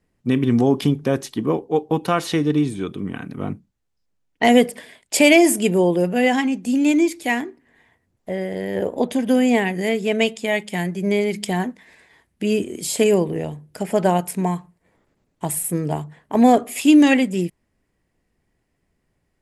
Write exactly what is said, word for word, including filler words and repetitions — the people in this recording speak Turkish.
Ne bileyim Walking Dead gibi o, o tarz şeyleri izliyordum yani ben. Evet, çerez gibi oluyor. Böyle hani dinlenirken, e, oturduğun yerde yemek yerken, dinlenirken bir şey oluyor. Kafa dağıtma aslında. Ama film öyle değil.